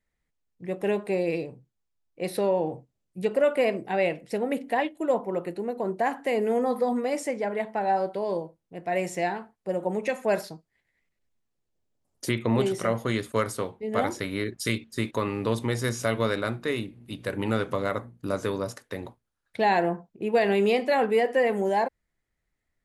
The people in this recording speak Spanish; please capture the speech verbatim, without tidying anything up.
Yo creo que eso, yo creo que, a ver, según mis cálculos, por lo que tú me contaste, en unos dos meses ya habrías pagado todo, me parece, ¿ah? Pero con mucho esfuerzo. Sí, con ¿Qué mucho dices? trabajo y esfuerzo ¿Sí, para no? seguir. Sí, sí, con dos meses salgo adelante y, y termino de pagar las deudas que tengo. Claro. Y bueno, y mientras, olvídate de mudar.